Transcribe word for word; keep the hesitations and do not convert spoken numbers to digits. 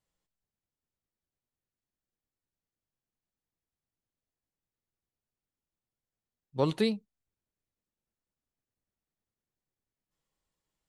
بولتي.